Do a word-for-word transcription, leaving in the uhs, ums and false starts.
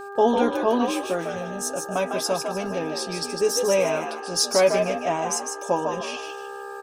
Older Polish versions of Microsoft Windows used this layout, describing it as Polish.